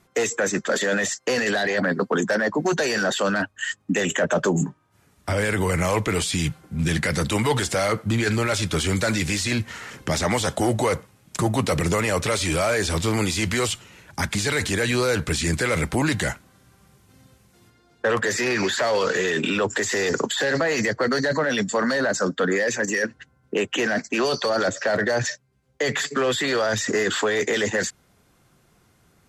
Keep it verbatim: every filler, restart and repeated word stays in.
estas situaciones en el área metropolitana de Cúcuta y en la zona del Catatumbo. A ver, gobernador, pero si del Catatumbo, que está viviendo una situación tan difícil, pasamos a Cúcuta, Cúcuta, perdón, y a otras ciudades, a otros municipios, aquí se requiere ayuda del presidente de la República. Claro que sí, Gustavo. Eh, lo que se observa, y de acuerdo ya con el informe de las autoridades ayer, eh, quien activó todas las cargas explosivas eh, fue el ejército.